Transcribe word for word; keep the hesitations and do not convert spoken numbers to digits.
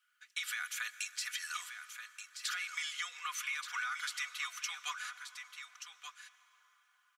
I hvert fald indtil videre. Tre millioner flere polakker stemte i oktober.